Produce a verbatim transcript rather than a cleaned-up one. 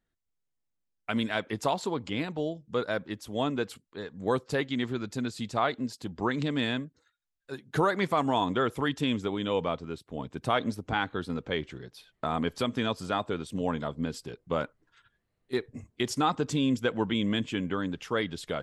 I mean, it's also a gamble, but it's one that's worth taking if you're the Tennessee Titans to bring him in. Correct me if I'm wrong. There are three teams that we know about to this point: the Titans, the Packers, and the Patriots. Um, if something else is out there this morning, I've missed it. But it it's not the teams that were being mentioned during the trade discussion.